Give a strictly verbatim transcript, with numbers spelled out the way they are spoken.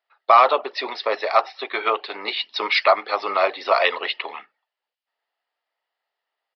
Bader bzw. Ärzte gehörten nicht zum Stammpersonal dieser Einrichtungen.